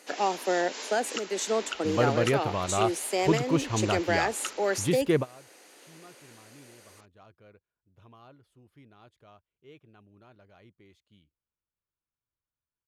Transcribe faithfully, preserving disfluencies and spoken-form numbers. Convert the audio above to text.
offer plus an additional twenty dollars off. Choose salmon, chicken breast, or steak. जिसके बाद शीमा किरमानी ने वहां जाकर धमाल सूफी नाच का एक नमूना लगाई पेश की।